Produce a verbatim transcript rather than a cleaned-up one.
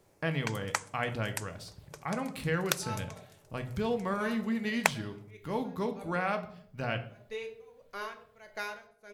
Anyway, I digress. I don't care what's in it. Like, Bill Murray, we need you. Go, go grab that